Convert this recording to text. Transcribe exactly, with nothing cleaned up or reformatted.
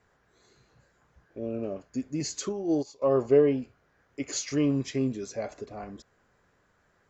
I don't know. Th these tools are very extreme changes half the time.